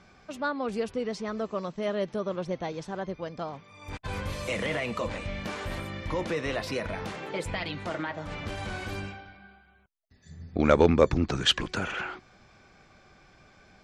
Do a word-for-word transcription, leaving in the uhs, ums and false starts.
Nos vamos, yo estoy deseando conocer todos los detalles, ahora te cuento. Herrera en COPE. COPE de la Sierra. Estar informado. Una bomba a punto de explotar.